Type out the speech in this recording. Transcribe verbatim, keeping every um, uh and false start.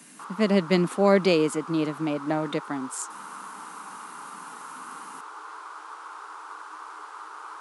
If it had been four days, it need have made no difference.